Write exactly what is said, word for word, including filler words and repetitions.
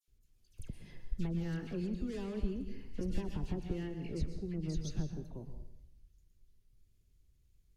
Baina egitura hori ez da bapatean eskumenez osatuko.